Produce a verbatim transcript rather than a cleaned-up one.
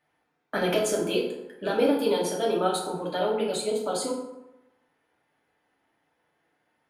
En aquest sentit, la mera tinença d'animals comportarà obligacions pel seu